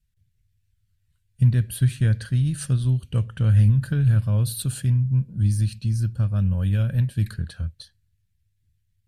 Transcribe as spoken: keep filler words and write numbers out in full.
In der Psychiatrie versucht Doktor Henkel herauszufinden, wie sich diese Paranoia entwickelt hat.